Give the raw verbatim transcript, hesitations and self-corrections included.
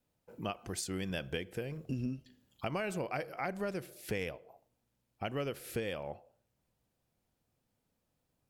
not pursuing that big thing, mm-hmm. I might as well, I, I'd rather fail. I'd rather fail